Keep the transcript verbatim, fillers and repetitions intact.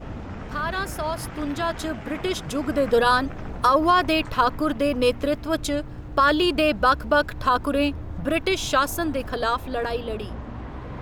ठारां सौ सतुंजा च ब्रिटिश जुग दे दुरान, आउवा दे ठाकुर दे नेतृत्व च पाली दे बक्ख बक्ख ठाकुरें ब्रिटिश शासन दे खलाफ लड़ाई लड़ी।